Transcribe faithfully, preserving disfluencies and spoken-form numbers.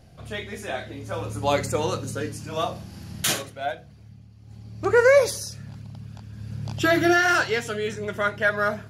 Check this out. Can you tell it's the bloke's toilet? The seat's still up. That looks bad. Look at this! Check it out! Yes, I'm using the front camera.